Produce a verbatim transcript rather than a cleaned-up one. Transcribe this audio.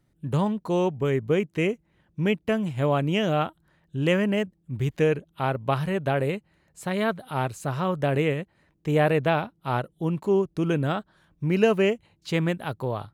ᱰᱷᱚᱝ ᱠᱚ ᱵᱟᱹᱭ ᱵᱟᱹᱭᱛᱮ ᱢᱤᱫᱴᱟᱝ ᱦᱮᱣᱟᱱᱤᱭᱟᱹ ᱟᱜ ᱞᱮᱣᱮᱱᱮᱫ ᱵᱷᱤᱛᱟᱹᱨ ᱟᱨ ᱵᱟᱦᱨᱮ ᱫᱟᱲᱮ, ᱥᱟᱭᱟᱫ ᱟᱨ ᱥᱟᱦᱟᱣ ᱫᱟᱲᱮᱭ ᱛᱮᱭᱟᱨ ᱮᱫᱟ ᱟᱨ ᱩᱱᱠᱩ ᱛᱩᱞᱚᱱᱟ ᱢᱤᱞᱟᱹᱣ ᱮ ᱪᱮᱢᱮᱫ ᱟᱠᱚᱣᱟ ᱾